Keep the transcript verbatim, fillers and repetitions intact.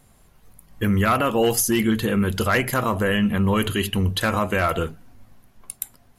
Im Jahr darauf segelte er mit drei Karavellen erneut Richtung Terra Verde.